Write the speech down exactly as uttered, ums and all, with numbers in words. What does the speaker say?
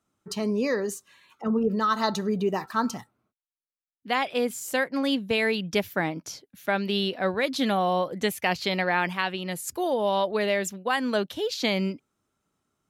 ten years and we've not had to redo that content. That is certainly very different from the original discussion around having a school where there's one location